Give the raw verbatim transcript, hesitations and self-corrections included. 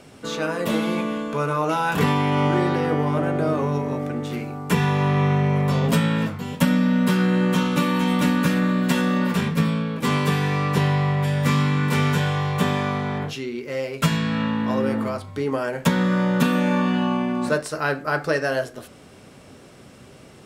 Shiny, but all I really wanna know, open G. Oh. G, A, all the way across, B minor. So that's I I play that as the